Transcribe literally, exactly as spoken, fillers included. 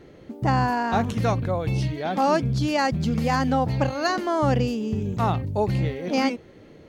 A chi tocca oggi? A chi... Oggi a Giuliano Pramori. Ah, ok. E, e, qui...